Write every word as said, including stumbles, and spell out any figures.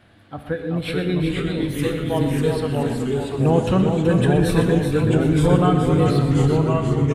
After initially leaving Saint Paul's Norton eventually settled in Nolan village.